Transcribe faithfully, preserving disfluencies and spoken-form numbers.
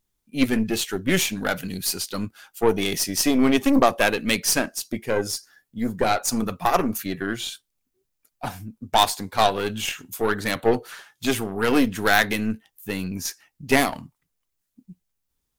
even distribution revenue system for the A C C. And when you think about that, it makes sense because you've got some of the bottom feeders, Boston College, for example, just really dragging things down.